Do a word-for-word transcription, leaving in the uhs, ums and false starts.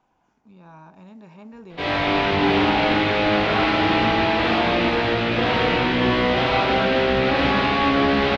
Yeah, and then the handle they